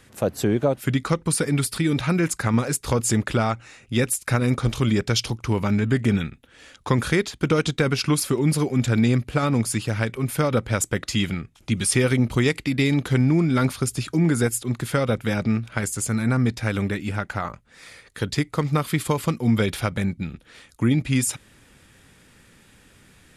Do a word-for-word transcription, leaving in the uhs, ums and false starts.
verzögert. Für die Cottbuser Industrie- und Handelskammer ist trotzdem klar, jetzt kann ein kontrollierter Strukturwandel beginnen. Konkret bedeutet der Beschluss für unsere Unternehmen Planungssicherheit und Förderperspektiven. Die bisherigen Projektideen können nun langfristig umgesetzt und gefördert werden, heißt es in einer Mitteilung der I H K. Kritik kommt nach wie vor von Umweltverbänden. Greenpeace